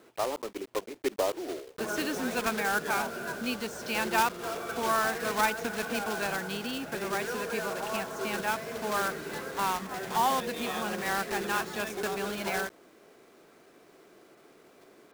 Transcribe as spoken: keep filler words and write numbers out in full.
salah memilih pemimpin baru. The citizens of America need to stand up for the rights of the people that are needy, for the rights of the people that can't stand up, for um, all of the people in America, not just the billionaires.